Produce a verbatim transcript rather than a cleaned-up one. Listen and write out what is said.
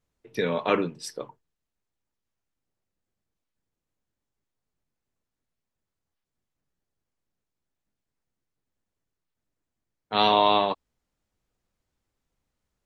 っていうのはあるんですか？ああ